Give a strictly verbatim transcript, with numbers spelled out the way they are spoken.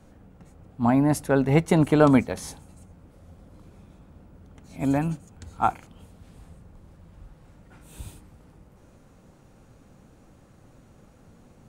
minus twelfth h in kilometers ln r.